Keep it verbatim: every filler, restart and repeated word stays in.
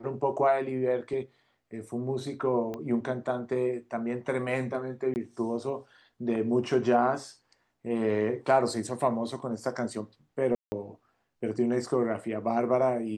un poco a él y ver que eh, fue un músico y un cantante también tremendamente virtuoso de mucho jazz. Eh, claro, se hizo famoso con esta canción, pero, pero tiene una discografía bárbara y,